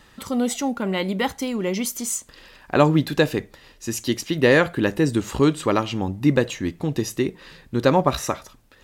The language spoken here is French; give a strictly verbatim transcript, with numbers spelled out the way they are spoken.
D'autres notions comme la liberté ou la justice. Alors oui, tout à fait. C'est ce qui explique d'ailleurs que la thèse de Freud soit largement débattue et contestée, notamment par Sartre.